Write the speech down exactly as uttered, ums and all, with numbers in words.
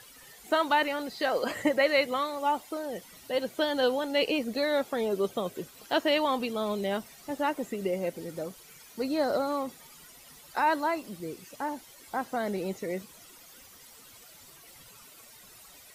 somebody on the show. They they long lost son. They the son of one of their ex-girlfriends or something. I said it won't be long now. I said I can see that happening though. But yeah, um, I like this. I I find it interesting.